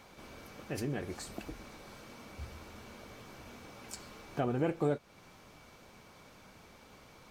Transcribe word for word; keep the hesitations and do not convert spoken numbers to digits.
Esimerkiksi tämmöinen verkkohyökkäys